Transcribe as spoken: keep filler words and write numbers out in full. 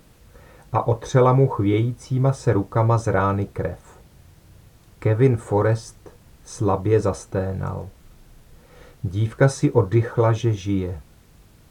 a otřela mu chvějícíma se rukama z rány krev. Kevin Forrest slabě zasténal. Dívka si oddychla, že žije.